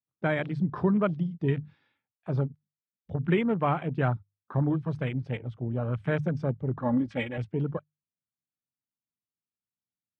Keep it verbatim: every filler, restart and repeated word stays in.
da jeg ligesom kun var lige det. Altså, problemet var, at jeg kom ud fra Statens Teaterskole. Jeg havde været fastansat på Det Kongelige Teater. Jeg spillede på